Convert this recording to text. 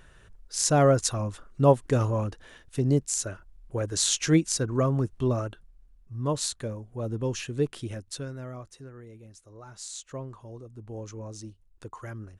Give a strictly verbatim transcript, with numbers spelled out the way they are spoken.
Saratov, Novgorod, Vinnytsia, where the streets had run with blood, Moscow, where the Bolsheviki had turned their artillery against the last stronghold of the bourgeoisie, the Kremlin.